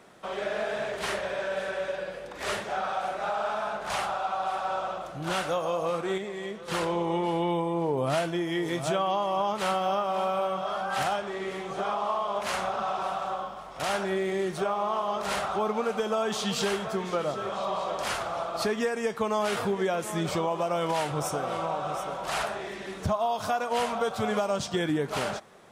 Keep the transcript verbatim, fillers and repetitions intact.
نداری تو علی جانم، علی جانم، علی جانم. قربون دلای شیشه ایتون برم. چه گریه کنای خوبی هستی شما برای امام حسین. تا آخر عمر بتونی براش گریه کن.